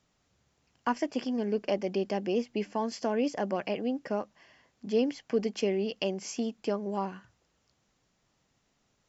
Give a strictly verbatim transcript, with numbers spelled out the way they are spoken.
after taking a look at the database we found stories about Edwin Koek James Puthucheary and See Tiong Wah